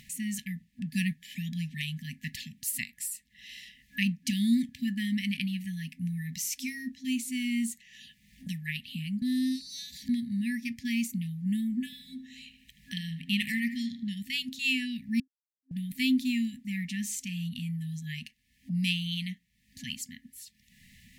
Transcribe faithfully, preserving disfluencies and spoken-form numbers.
are going to probably rank like the top six. I don't put them in any of the like more obscure places. The Right Hand Marketplace, no, no, no. Um, Antarctica, no, thank you. No, thank you. They're just staying in those like main placements.